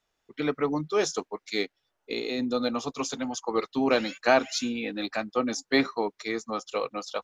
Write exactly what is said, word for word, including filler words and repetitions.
¿Por qué le pregunto esto? Porque eh, en donde nosotros tenemos cobertura en el Carchi, en el Cantón Espejo, que es nuestro, nuestra